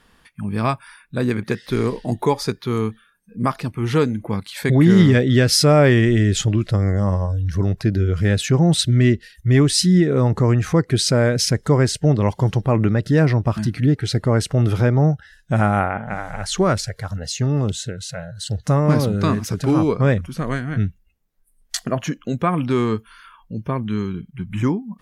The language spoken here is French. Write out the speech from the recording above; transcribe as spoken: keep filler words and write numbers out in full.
Et on verra. Là, il y avait peut-être euh, encore cette euh, marque un peu jeune, quoi, qui fait oui, que... Oui, il y, y a ça et, et sans doute un, un, une volonté de réassurance, mais, mais aussi, euh, encore une fois, que ça, ça corresponde, alors quand on parle de maquillage en particulier, ouais. que ça corresponde vraiment à, à, à soi, à sa carnation, sa, sa, son teint, ouais, son teint euh, sa peau, ouais. tout ça, ouais, ouais. Mm. Alors, tu, on parle de... On parle de, de bio.